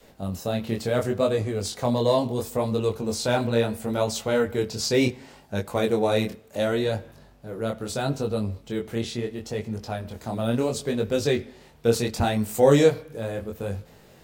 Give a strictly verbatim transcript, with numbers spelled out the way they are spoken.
And thank you to everybody who has come along, both from the local assembly and from elsewhere. Good to see uh, quite a wide area uh, represented, and do appreciate you taking the time to come. And I know it's been a busy, busy time for you uh, with the